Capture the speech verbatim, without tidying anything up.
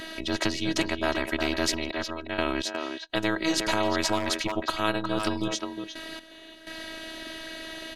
Just because you think about it every day doesn't mean everyone knows. And there is power as long as people kind of know the loose.